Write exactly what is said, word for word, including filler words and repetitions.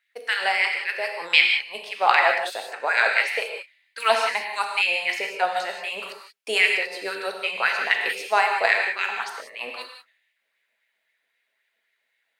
Sitten tälleen etukäteen kun miettii, niin kiva ajatus, että voi oikeasti tulla sinne kotiin ja sitten tommoset niinku tietyt jutut, niinku esimerkiksi vaippoja, kun varmasti niinku